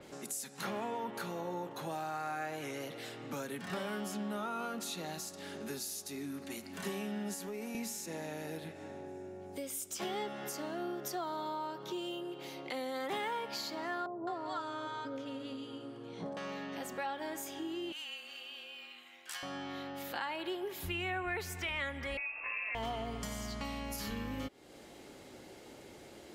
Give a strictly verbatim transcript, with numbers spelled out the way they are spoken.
It's a cold, cold quiet, but it burns in our chest, the stupid things we said. This tiptoe talking and eggshell walking has brought us here. Fighting fear, we're standing best.